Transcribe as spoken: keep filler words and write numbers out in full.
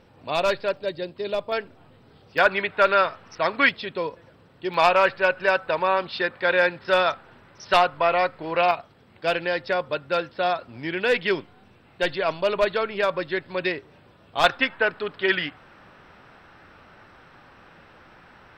महाराष्ट्रातल्या जनतेला पण या निमित्तानं सांगू इच्छितो की महाराष्ट्रातल्या तमाम शेतकऱ्यांचा सात बारा कोरा करण्याच्या बद्दलचा निर्णय घेऊन त्याची अंमलबजावणी या बजेटमध्ये आर्थिक तरतूद केली